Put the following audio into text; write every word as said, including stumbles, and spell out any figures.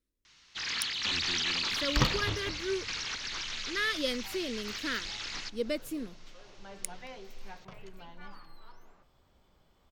Se wo adadru na yente ne nka ye beti no